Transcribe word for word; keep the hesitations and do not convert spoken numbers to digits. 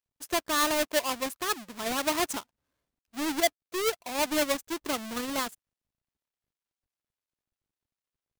पुस्तकालयको अवस्था भयावह छ। यो यति अव्यवस्थित र मैला